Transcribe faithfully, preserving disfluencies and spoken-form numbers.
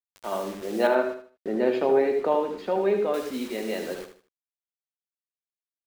啊，人家人家稍微高稍微高级一点点的。